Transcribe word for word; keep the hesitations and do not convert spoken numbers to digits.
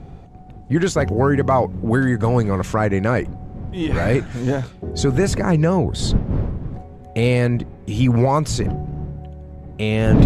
You're just like worried about where you're going on a Friday night, yeah. right? Yeah. So this guy knows, and he wants it, and